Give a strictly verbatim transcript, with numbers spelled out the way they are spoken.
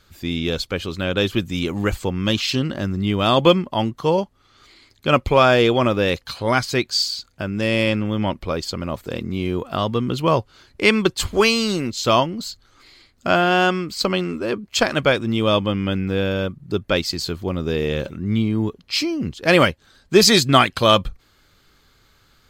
the uh, specials nowadays with the Reformation and the new album, Encore. Going to play one of their classics, and then we might play something off their new album as well. In between songs, um, something they're chatting about the new album and the the basis of one of their new tunes. Anyway, this is Nightclub.